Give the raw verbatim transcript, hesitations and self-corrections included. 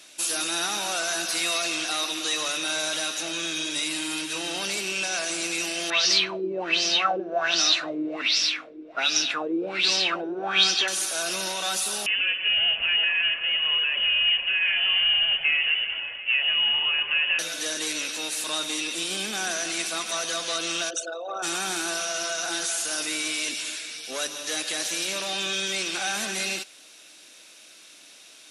السماوات والأرض وما لكم من دون الله من ولي ولا نصير أم تريدون أن تسألوا رسول الكفر بالإيمان فقد ضل سواء السبيل ود كثير من أهل